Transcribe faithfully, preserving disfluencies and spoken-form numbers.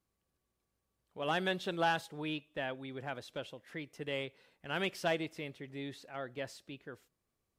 Well, I mentioned last week that we would have a special treat today, and I'm excited to introduce our guest speaker.